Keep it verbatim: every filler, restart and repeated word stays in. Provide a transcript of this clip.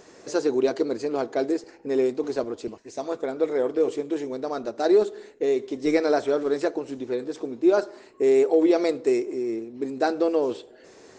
esa seguridad que merecen los alcaldes en el evento que se aproxima. Estamos esperando alrededor de doscientos cincuenta mandatarios eh, que lleguen a la ciudad de Florencia con sus diferentes comitivas, eh, obviamente eh, brindándonos